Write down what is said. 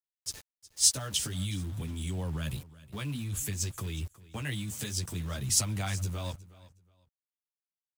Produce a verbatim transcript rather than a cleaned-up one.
starts for you when you're ready. When do you physically, when are you physically ready? Some guys develop